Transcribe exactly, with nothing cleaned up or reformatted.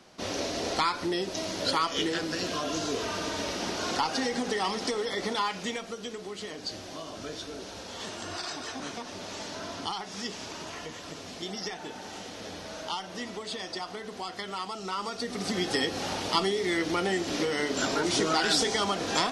কাক নেই, সাপ নেই। কাছে এখান থেকে আমি তো এখানে আট দিন আপনার জন্য বসে আছি। আট দিন তিনি জানেন, আট দিন বসে আছে। আপনার একটু আমার নাম আছে পৃথিবীতে, আমি মানে বাইশ থেকে আমার